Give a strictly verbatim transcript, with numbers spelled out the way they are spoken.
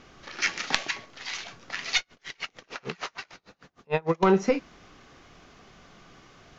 And we're going to take